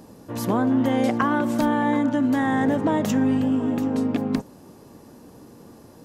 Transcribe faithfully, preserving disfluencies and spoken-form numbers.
One day I'll find the man of my dreams.